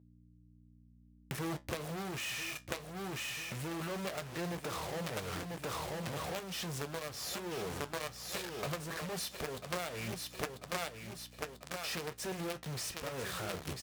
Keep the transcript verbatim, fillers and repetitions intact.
והוא פרוש, פרוש, והוא לא מעדן את החומר, את החומר. נכון שזה לא אסור, זה לא אסור, אבל זה כמו ספורטאי, ספורטאי, ספורטאי, שרוצה להיות מספר אחד.